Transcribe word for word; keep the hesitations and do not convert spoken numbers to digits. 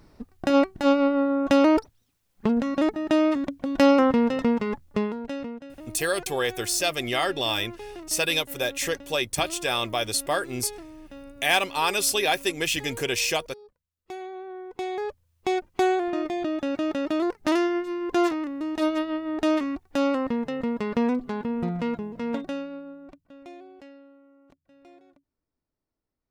Territory at their seven-yard line, setting up for that trick play touchdown by the Spartans. Adam, honestly, I think Michigan could have shut the